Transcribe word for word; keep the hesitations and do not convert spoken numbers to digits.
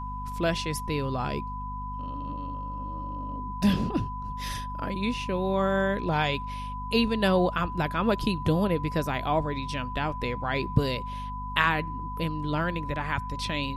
flesh is still like, mm, are you sure? Like, even though I'm like, I'm gonna keep doing it because I already jumped out there, right? But I am learning that I have to change